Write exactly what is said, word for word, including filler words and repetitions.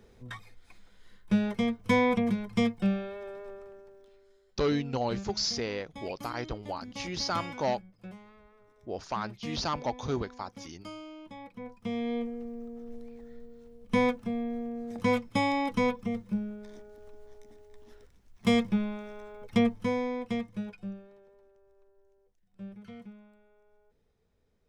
對內輻射和帶動環珠三角和泛珠三角區域發展。